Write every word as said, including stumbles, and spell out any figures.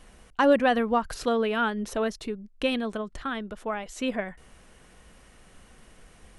I would rather walk slowly on so as to gain a little time before I see her.